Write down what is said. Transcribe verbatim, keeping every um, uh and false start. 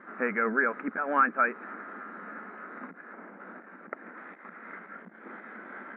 There you go, reel. Keep that line tight.